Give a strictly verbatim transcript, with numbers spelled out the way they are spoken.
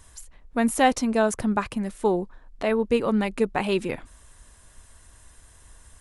When certain girls come back in the fall, they will be on their good behaviour.